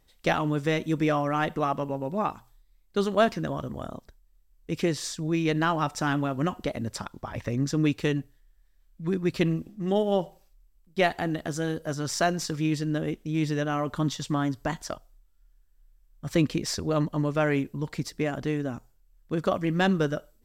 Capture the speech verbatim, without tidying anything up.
get on with it, you'll be all right, blah, blah, blah, blah, blah. It doesn't work in the modern world because we now have time where we're not getting attacked by things, and we can we, we can more get an as a as a sense of using the using in our unconscious minds better. I think it's well, and we're very lucky to be able to do that. We've got to remember that